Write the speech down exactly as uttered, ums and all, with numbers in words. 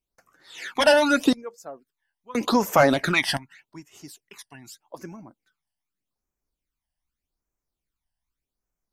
What another thing observed, one could find a connection with his experience of the moment.